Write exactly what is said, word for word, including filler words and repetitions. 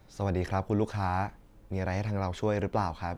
สวัสดีครับคุณลูกค้ามีอะไรให้ทางเราช่วยหรือเปล่าครับ